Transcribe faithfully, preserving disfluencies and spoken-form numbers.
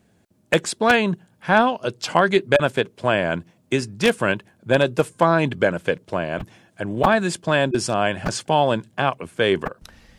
Explain how a target benefit plan is different than a defined benefit plan and why this plan design has fallen out of favor.